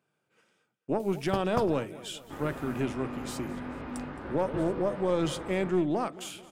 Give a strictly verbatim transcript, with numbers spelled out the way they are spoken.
What was John Elway's record his rookie season? What, what was Andrew Luck's